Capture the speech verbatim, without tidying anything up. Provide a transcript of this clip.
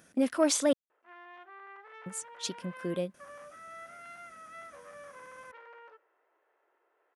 And of course later, she concluded.